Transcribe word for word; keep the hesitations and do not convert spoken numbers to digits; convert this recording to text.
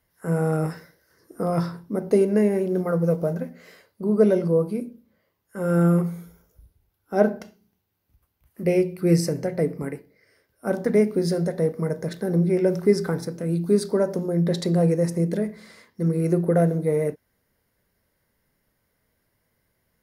ಮತ್ತು ಇನ್ನೂ ಇನ್ನು ಮಾಡ್ಬೋದಪ್ಪ ಅಂದರೆ ಗೂಗಲಲ್ಲಿ ಹೋಗಿ ಅರ್ತ್ ಡೇ ಕ್ವಿಝ್ ಅಂತ ಟೈಪ್ ಮಾಡಿ. ಅರ್ತ್ ಡೇ ಕ್ವಿಝ್ ಅಂತ ಟೈಪ್ ಮಾಡಿದ ತಕ್ಷಣ ನಿಮಗೆ ಇಲ್ಲೊಂದು ಕ್ವಿಝ್ ಕಾಣಿಸುತ್ತೆ. ಈ ಕ್ವಿಝ್ ಕೂಡ ತುಂಬ ಇಂಟ್ರೆಸ್ಟಿಂಗ್ ಆಗಿದೆ ಸ್ನೇಹಿತರೆ. ನಿಮಗೆ ಇದು ಕೂಡ ನಿಮಗೆ